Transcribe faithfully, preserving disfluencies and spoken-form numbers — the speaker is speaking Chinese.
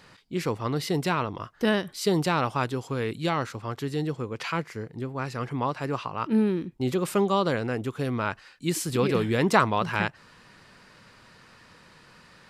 一手房都限价了嘛，对，限价的话就会一二手房之间就会有个差值，你就把它想成茅台就好了。嗯，你这个分高的人呢，你就可以买一四九九原价茅台。